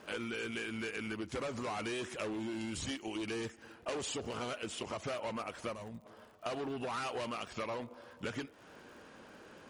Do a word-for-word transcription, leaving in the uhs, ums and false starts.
اللي, اللي, اللي بترذلوا عليك او يسيئوا اليك، او السخفاء وما اكثرهم، او الوضعاء وما اكثرهم. لكن